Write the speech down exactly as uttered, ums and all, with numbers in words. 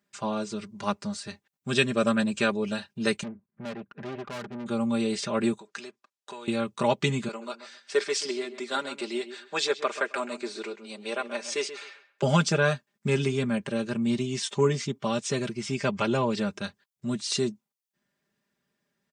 الفاظ اور باتوں سے. مجھے نہیں پتا میں نے کیا بولا ہے، لیکن میں ری ریکارڈ بھی نہیں کروں گا یا اس آڈیو کو کلپ کو یا کراپ بھی نہیں کروں گا، صرف اس لیے دکھانے کے لیے مجھے پرفیکٹ ہونے کی ضرورت نہیں ہے. میرا میسج پہنچ رہا ہے، میرے لیے یہ میٹر ہے. اگر میری اس تھوڑی سی بات سے اگر کسی کا بھلا ہو جاتا ہے، مجھ سے